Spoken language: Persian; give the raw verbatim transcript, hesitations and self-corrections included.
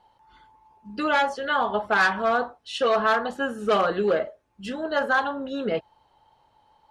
دور از جون آقا فرهاد، شوهر مثل زالوئه، جون زن رو میمه.